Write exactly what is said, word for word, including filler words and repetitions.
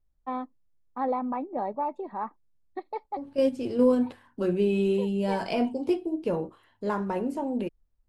À, à, làm bánh gửi qua chứ hả? Ok chị luôn, bởi vì à, em cũng thích kiểu làm bánh xong để